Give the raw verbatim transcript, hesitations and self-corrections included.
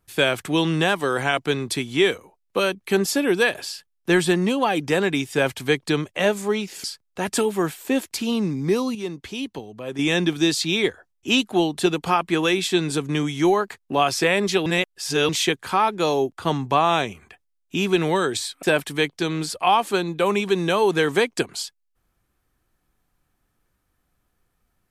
theft will never happen to you. But consider this. There's a new identity theft victim every th- that's over fifteen million people by the end of this year, equal to the populations of New York, Los Angeles, and Chicago combined. Even worse, theft victims often don't even know they're victims.